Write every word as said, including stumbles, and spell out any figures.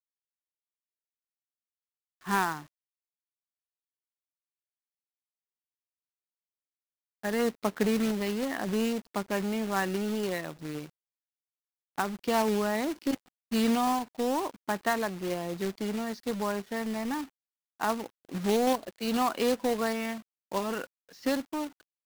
हाँ। अरे पकड़ी नहीं गई है, अभी पकड़ने वाली ही है अब ये। अब क्या हुआ है कि तीनों को पता लग गया है, जो तीनों इसके बॉयफ्रेंड है ना, अब वो तीनों एक हो गए हैं और सिर्फ